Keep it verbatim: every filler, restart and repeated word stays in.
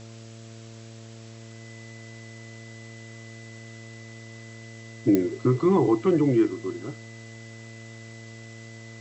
음, 그, 그건 어떤 종류의 소설이야?